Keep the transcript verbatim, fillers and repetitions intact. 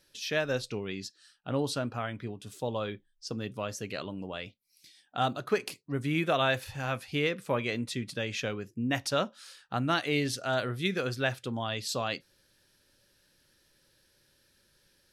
share their stories, and also empowering people to follow some of the advice they get along the way. Um, a quick review that I have here before I get into today's show with Netta, and that is a review that was left on my site.